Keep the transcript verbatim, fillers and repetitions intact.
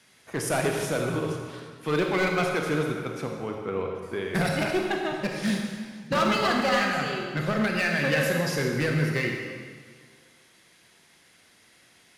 Gesai, saludos. Podría poner más canciones de Pet Shop Boys, pero este... Domingo mañana. Mejor mañana, ya hacemos el viernes gay.